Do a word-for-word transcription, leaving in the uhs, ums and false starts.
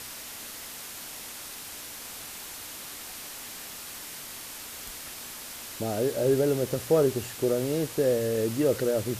Ma a livello metaforico sicuramente Dio ha creato